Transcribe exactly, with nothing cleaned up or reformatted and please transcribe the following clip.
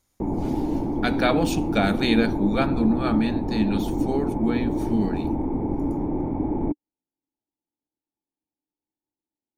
Acabó su carrera jugando nuevamente en los Fort Wayne Fury.